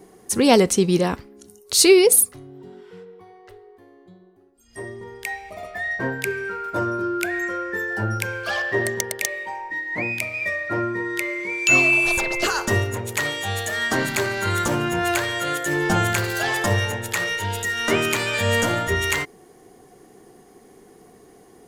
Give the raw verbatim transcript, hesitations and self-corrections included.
Reality wieder. Tschüss!